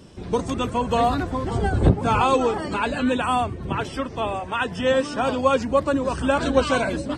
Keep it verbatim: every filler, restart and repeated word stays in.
برفض الفوضى، التعاون مع الامن العام، مع الشرطه، مع الجيش، هذا واجب وطني واخلاقي وشرعي.